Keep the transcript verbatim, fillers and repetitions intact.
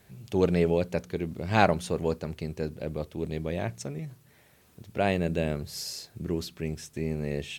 turné volt, tehát körülbelül háromszor voltam kint ebbe a turnéba játszani. Bryan Adams, Bruce Springsteen és